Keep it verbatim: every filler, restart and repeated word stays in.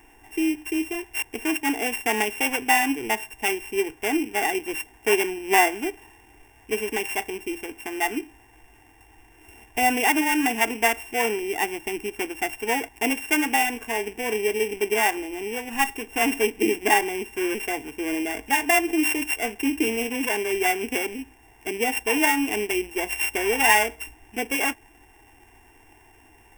See, teacher? The first one is from my favorite band, Last Time See With Them, that I just freaking love. This is my second t-shirt from them. And the other one my hubby bought for me as a thank you for the festival, and it's from a band called Borgerlig Begravning, and you'll have to translate these band names for yourself if you want to know. That band consists of two teenagers and a young kid, and yes, they're young and they just started out, but they are